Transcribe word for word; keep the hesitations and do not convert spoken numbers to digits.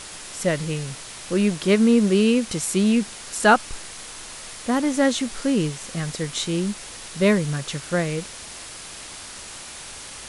said he. "Will you give me leave to see you sup?" "That is as you please," answered she, very much afraid.